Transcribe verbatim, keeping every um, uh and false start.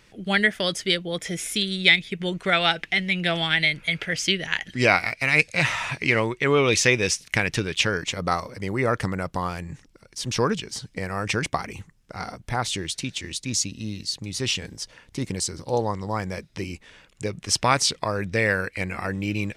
wonderful to be able to see young people grow up and then go on and, and pursue that. Yeah. And I, you know, I really say this kind of to the church about, I mean, we are coming up on some shortages in our church body. Uh, pastors, teachers, D C Es, musicians, deaconesses, all along the line, that the, the, the spots are there and are needing